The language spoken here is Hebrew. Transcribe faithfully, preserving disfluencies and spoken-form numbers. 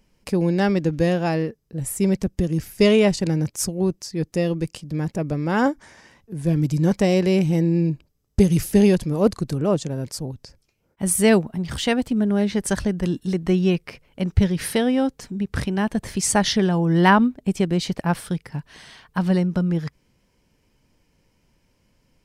כהונה מדבר על לשים את הפריפריה של הנצרות יותר בקדמת הבמה, והמדינות האלה הן פריפריות מאוד גדולות של הנצרות. אז זהו, אני חושבת, עמנואל, שצריך לדייק. הן פריפריות מבחינת התפיסה של העולם את יבשת אפריקה, אבל הן במרכז.